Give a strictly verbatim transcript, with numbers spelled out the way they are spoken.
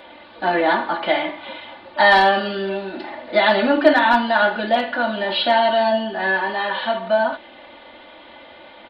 Oh yeah, okay. um, يعني ممكن أن أقول لكم نشارا أنا أحبه.